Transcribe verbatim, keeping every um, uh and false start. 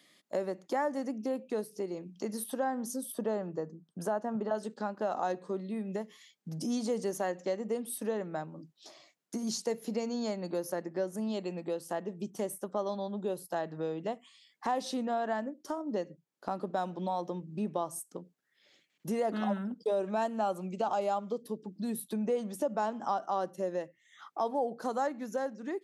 Evet, gel dedik, direkt göstereyim. Dedi sürer misin? Sürerim dedim. Zaten birazcık kanka alkollüyüm de iyice cesaret geldi. Dedim sürerim ben bunu. İşte frenin yerini gösterdi, gazın yerini gösterdi, viteste falan onu gösterdi böyle. Her şeyini öğrendim. Tamam dedim. Kanka ben bunu aldım, bir bastım. Direkt Hı. görmen lazım. Bir de ayağımda topuklu, üstümde elbise, ben A- ATV. Ama o kadar güzel duruyor